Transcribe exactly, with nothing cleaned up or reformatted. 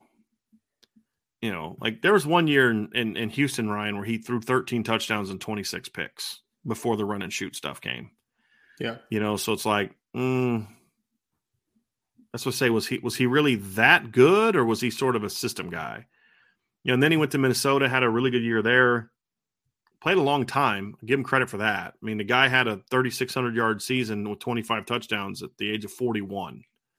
You know, like there was one year in, in, in Houston, Ryan, where he threw thirteen touchdowns and twenty-six picks before the run and shoot stuff came. Yeah. You know, so it's like, mm, that's what I say. Was he, was he really that good, or was he sort of a system guy? You know, and then he went to Minnesota, had a really good year there, played a long time. I give him credit for that. I mean, the guy had a thirty-six hundred yard season with twenty-five touchdowns at the age of forty-one.